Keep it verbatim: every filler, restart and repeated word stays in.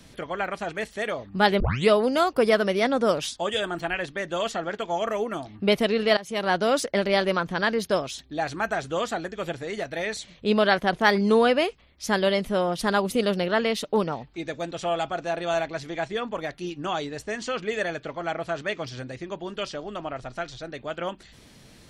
Trocolas Rozas B cero. Valdemorillo uno, Collado Mediano dos. Hoyo de Manzanares B dos, Alberto Cogorro uno. Becerril de la Sierra dos, El Real de Manzanares dos. Las Matas dos, Atlético Cercedilla tres. Y Moralzarzal nueve, San Lorenzo, San Agustín Los Negrales uno. Y te cuento solo la parte de arriba de la clasificación porque aquí no hay descensos. Líder Electrocolas Rozas B con sesenta y cinco puntos, segundo Moralzarzal sesenta y cuatro.